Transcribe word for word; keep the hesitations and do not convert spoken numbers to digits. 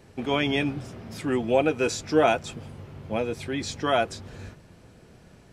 Going in through one of the struts, one of the three struts,